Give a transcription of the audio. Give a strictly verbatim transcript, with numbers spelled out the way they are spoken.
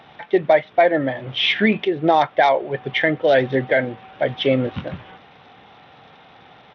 Acted by Spider-Man. Shriek is knocked out with a tranquilizer gun by Jameson.